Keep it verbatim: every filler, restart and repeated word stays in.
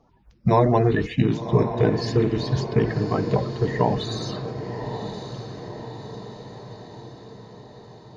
Norman refused to attend services taken by Doctor Ross.